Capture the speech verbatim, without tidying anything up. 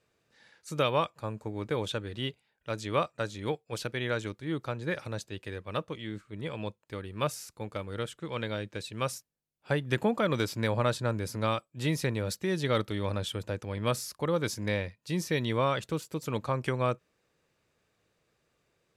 スダは韓国語でおしゃべり、ラジはラジオ、おしゃべりラジオという感じで話していければなというふうに思っております。今回もよろしくお願いいたします。はい。で、今回のですね、お話なんですが、人生にはステージがあるというお話をしたいと思います。これはですね、人生には一つ一つの環境があって、